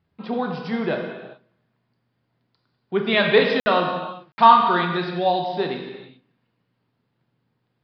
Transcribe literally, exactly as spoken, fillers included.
towards Judah with the ambition of conquering this walled city.